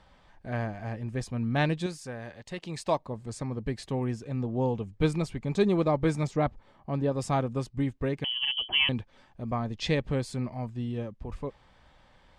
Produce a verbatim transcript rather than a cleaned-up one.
uh, uh, investment managers, uh, taking stock of uh, some of the big stories in the world of business. We continue with our business wrap on the other side of this brief break, and uh, by the chairperson of the uh, portfolio.